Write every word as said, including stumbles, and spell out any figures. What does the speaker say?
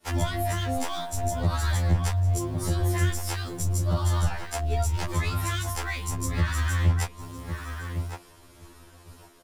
One times one, one. Two times two, four. Three times three, nine.